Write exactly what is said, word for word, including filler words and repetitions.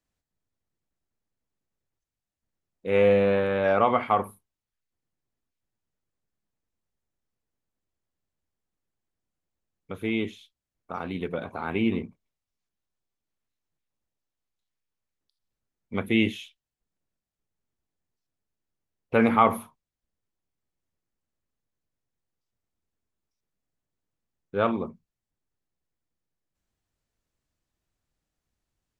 آه رابع حرف. مفيش. تعالي لي بقى، تعالي لي. مفيش. تاني حرف. يلا.